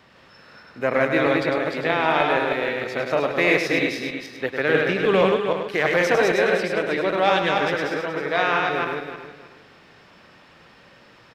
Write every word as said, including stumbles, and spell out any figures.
de rendir los exámenes finales, de presentar la tesis, de esperar el título, que a pesar de tener cincuenta y cuatro años, a pesar de ser un hombre grande,